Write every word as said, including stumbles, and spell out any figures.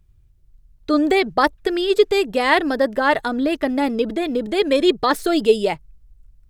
तुं'दे बदतमीज ते गैर मददगार अमले कन्नै निभदे निभदे मेरी बस होई गेई ऐ।